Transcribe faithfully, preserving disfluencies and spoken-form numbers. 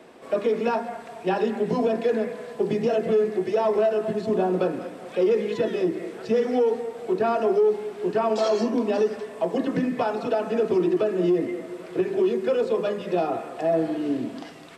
Oke gila yali ku bu wer kana ku bi dial tu ku bi ya wer tu Sudan ban kay yeri chelle cey wo ku tano wo ku taw ma wudu yali a gutu bin pan Sudan dina to li ban yen ren ko yin karaso bangi da amin